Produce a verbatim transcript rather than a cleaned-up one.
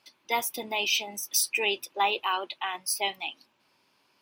destinations, street layout and zoning.